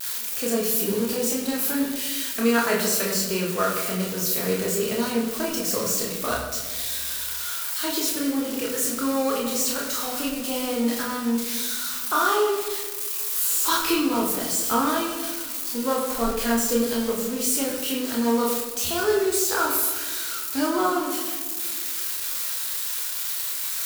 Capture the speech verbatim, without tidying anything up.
because I feel like I was indifferent. I mean, I just finished a day of work and it was very busy and I am quite exhausted, but I just really wanted to give this a go and just start talking again, and I fucking love this. I love podcasting, I love researching, and I love telling you stuff. I love